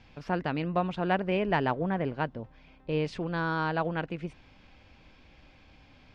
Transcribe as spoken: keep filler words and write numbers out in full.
También vamos a hablar de la Laguna del Gato. Es una laguna artificial